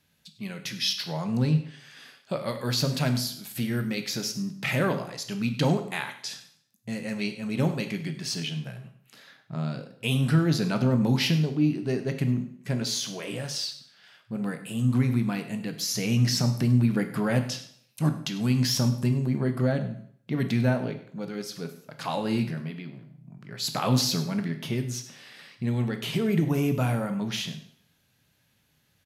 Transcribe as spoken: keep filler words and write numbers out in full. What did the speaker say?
you know, too strongly, or, or sometimes fear makes us paralyzed and we don't act, and, and we and we don't make a good decision then. Uh, anger is another emotion that we that, that can kind of sway us. When we're angry, we might end up saying something we regret or doing something we regret. Do you ever do that? Like whether it's with a colleague or maybe your spouse or one of your kids, you know, when we're carried away by our emotion,